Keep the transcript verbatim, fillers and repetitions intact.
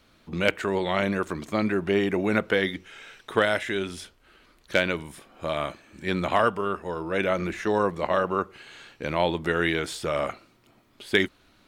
Metro liner from Thunder Bay to Winnipeg crashes kind of uh, in the harbor or right on the shore of the harbor, and all the various uh, safety